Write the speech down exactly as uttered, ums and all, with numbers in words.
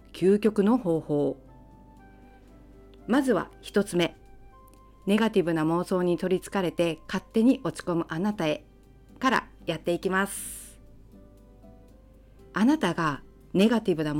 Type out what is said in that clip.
究極の方法。まずはひとつめ、ネガティブな妄想に取りつかれて勝手に落ち込むあなたへからやっていきます。あなたがネガティブな